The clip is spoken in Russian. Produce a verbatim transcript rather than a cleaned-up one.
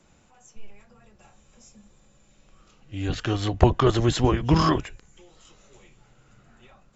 я сказал показывай свою грудь